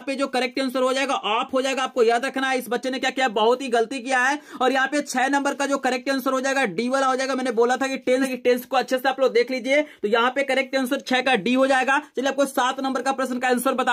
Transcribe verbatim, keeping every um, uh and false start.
पे जो correct answer हो जाएगा ऑफ हो जाएगा। आपको याद रखना है इस बच्चे ने क्या किया, बहुत ही गलती किया है। और यहाँ पे छह नंबर का जो करेक्ट आंसर हो जाएगा डी वाला हो जाएगा। मैंने बोला था कि टेंस की टेंस को अच्छे से आप लोग देख लीजिए, तो यहाँ पे करेक्ट आंसर छह का डी हो जाएगा। चलिए आपको सात नंबर का प्रश्न का आंसर बता